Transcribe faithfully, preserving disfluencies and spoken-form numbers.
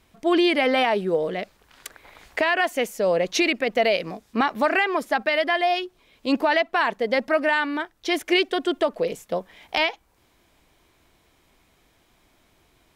Pulire le aiuole. Caro Assessore, ci ripeteremo, ma vorremmo sapere da lei in quale parte del programma c'è scritto tutto questo e